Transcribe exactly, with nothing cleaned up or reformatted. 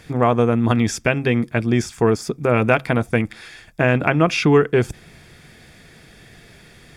rather than money spending, at least for uh, that kind of thing. And I'm not sure if